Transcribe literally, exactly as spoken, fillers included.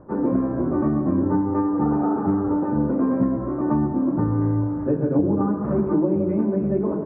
They said, oh, when I take away near me, they got